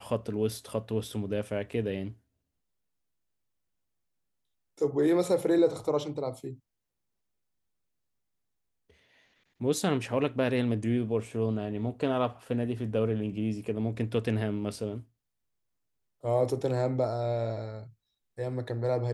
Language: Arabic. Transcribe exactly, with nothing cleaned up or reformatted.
خط الوسط، خط وسط مدافع كده يعني. طب وايه مثلا الفريق اللي هتختار عشان تلعب فيه؟ بص انا مش هقولك بقى ريال مدريد وبرشلونة، يعني ممكن العب في نادي في الدوري الانجليزي كده، ممكن توتنهام مثلا. اه توتنهام بقى، ايام ما كان بيلعب